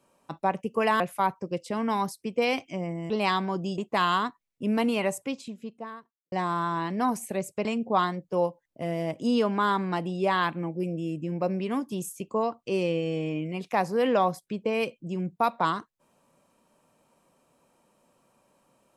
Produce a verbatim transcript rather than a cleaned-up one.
particolare al fatto che c'è un ospite, ehm, parliamo di età in maniera specifica la nostra esperienza in quanto, ehm, io mamma di Jarno, quindi di un bambino autistico, e nel caso dell'ospite di un papà